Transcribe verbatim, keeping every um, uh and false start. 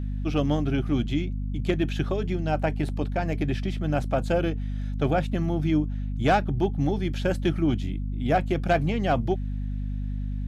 dużo mądrych ludzi i kiedy przychodził na takie spotkania, kiedy szliśmy na spacery, to właśnie mówił, jak Bóg mówi przez tych ludzi, jakie pragnienia Bóg